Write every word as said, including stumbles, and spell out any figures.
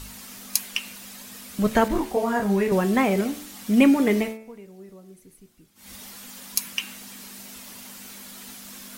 Mũtambũrũko wa rũĩ rwa Nile nĩ mũnene kũrĩ rũĩ rwa Mississippi.